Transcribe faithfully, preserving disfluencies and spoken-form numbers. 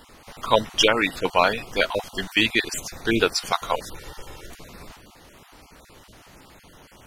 kommt Jerry vorbei, der auf dem Wege ist, Bilder zu verkaufen.